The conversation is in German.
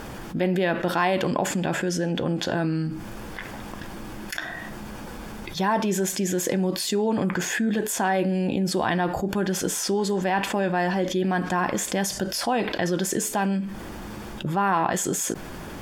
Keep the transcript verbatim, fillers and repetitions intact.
wenn wir bereit und offen dafür sind und ähm, ja, dieses, dieses Emotionen und Gefühle zeigen in so einer Gruppe, das ist so, so wertvoll, weil halt jemand da ist, der es bezeugt. Also das ist dann wahr. Es ist